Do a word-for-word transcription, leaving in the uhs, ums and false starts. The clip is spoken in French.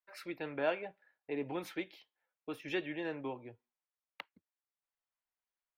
Saxe-Wittenberg et les Brunswick au sujet du Lunenburg.